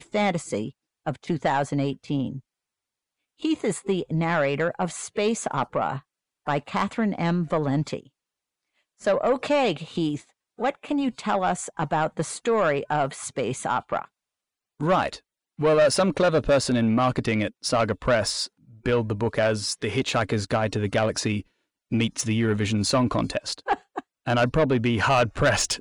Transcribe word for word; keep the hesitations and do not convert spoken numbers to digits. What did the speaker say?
fantasy of two thousand eighteen. Heath is the narrator of Space Opera by Catherine M. Valenti. So, okay, Heath, what can you tell us about the story of Space Opera? Right. Well, uh, some clever person in marketing at Saga Press billed the book as The Hitchhiker's Guide to the Galaxy meets the Eurovision Song Contest. And I'd probably be hard-pressed